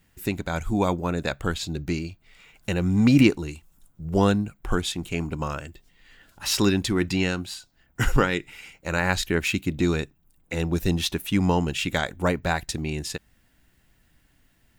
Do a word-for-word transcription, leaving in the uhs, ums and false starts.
think about who I wanted that person to be. And immediately one person came to mind. I slid into her D Ms, right? And I asked her if she could do it. And within just a few moments, she got right back to me and said,